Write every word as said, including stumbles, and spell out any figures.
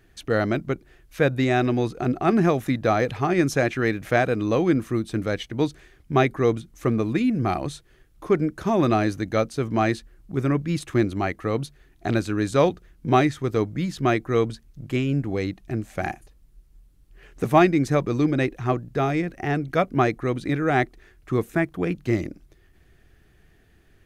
experiment, but fed the animals an unhealthy diet high in saturated fat and low in fruits and vegetables, microbes from the lean mouse couldn't colonize the guts of mice with an obese twins microbes, and as a result, mice with obese microbes gained weight and fat. The findings help illuminate how diet and gut microbes interact to affect weight gain.